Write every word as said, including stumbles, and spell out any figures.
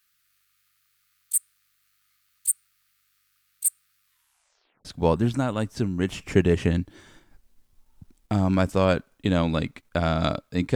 Basketball. There's not like some rich tradition. Um, I thought, you know, like uh, in